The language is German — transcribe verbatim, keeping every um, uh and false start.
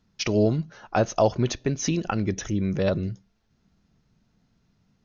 Strom als auch mit Benzin angetrieben werden.